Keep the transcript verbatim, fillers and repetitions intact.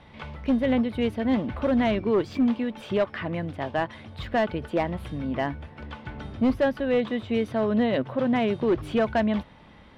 퀸즐랜드주에서는 코로나십구 신규 지역 감염자가 추가되지 않았습니다. 뉴사우스웨일즈 주에서 오늘 코로나십구 지역 감염